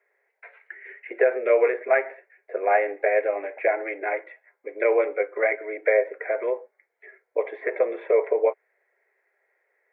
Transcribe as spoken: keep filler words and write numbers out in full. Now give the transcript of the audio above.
She doesn't know what it's like to lie in bed on a January night with no one but Gregory Bear to cuddle, or to sit on the sofa watching